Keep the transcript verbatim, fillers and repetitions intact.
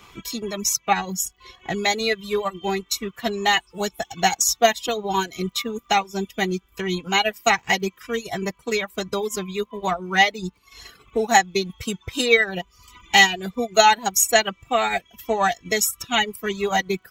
kingdom spouse, and many of you are going to connect with that special one in two thousand twenty-three. Matter of fact, I decree and declare for those of you who are ready, who have been prepared, and who God have set apart for this time for you, I decree